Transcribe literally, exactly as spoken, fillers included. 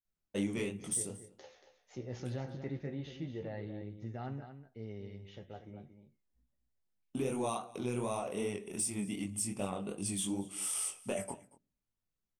La Juventus. Sì, sì, e so già a chi ti riferisci, direi Zidane e Michel Platini. Leroy, Leroy e Zinedine Zidane, Zizou. Beh,